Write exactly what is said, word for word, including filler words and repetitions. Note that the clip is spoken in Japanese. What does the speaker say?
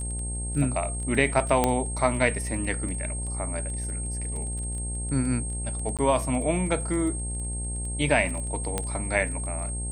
なんか売れ方を考えて戦略みたいなことを考えたりするんですけど、うんうん、なんか僕はその音楽以外のことを考えるのが